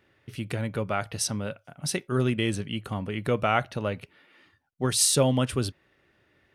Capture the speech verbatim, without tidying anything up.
if you kind of go back to some of, I don't say early days of ecom, but you go back to like where so much was